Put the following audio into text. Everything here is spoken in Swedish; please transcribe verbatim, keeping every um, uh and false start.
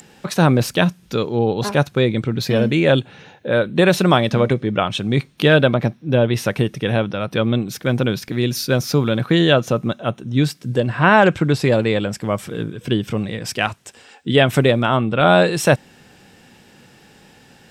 Och det här med skatt och, och skatt på egenproducerad mm. el. Det resonemanget har varit uppe i branschen mycket, där, man kan, där vissa kritiker hävdar att ja, men ska, vänta nu, ska vi Svensk Solenergi, alltså att, att just den här producerade elen ska vara fri från skatt. Jämför det med andra sätt.